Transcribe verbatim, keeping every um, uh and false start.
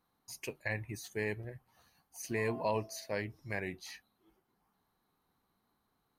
master and his female slave outside marriage.